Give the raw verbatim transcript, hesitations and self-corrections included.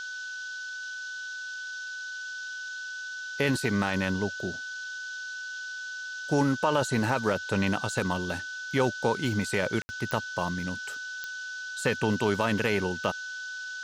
Ensimmäinen luku. Kun palasin Havratonin asemalle, joukko ihmisiä yritti tappaa minut. Se tuntui vain reilulta,